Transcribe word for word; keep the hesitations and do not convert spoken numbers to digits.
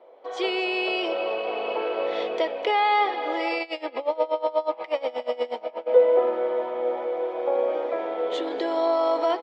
Ті таке глибоке, чудове.